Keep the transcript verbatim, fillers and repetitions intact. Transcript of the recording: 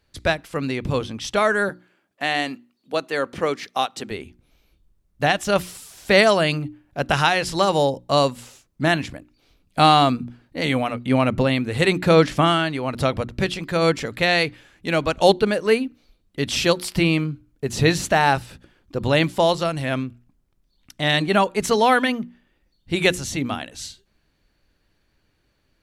expect from the opposing starter and what their approach ought to be. That's a failing at the highest level of management. Um, yeah, you want to you want to blame the hitting coach, fine. You want to talk about the pitching coach, okay. You know, but ultimately, it's Shilt's team. It's his staff. The blame falls on him. And, you know, it's alarming. He gets a C minus.